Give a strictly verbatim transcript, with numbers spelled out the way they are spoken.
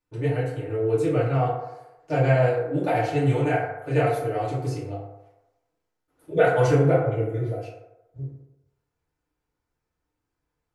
这边还是挺严重，我基本上大概五百升牛奶喝下去，然后就不行了。五百毫升，五百毫升不是一百升。